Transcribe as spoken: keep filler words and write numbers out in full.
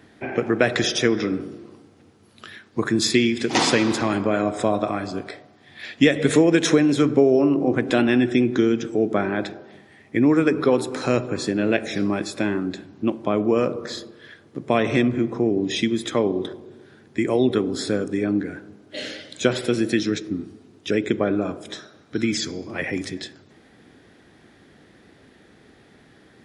But Rebekah's children were conceived at the same time by our father Isaac. Yet before the twins were born or had done anything good or bad, in order that God's purpose in election might stand, not by works, but by him who calls, she was told, the older will serve the younger. Just as it is written, Jacob I loved, but Esau I hated.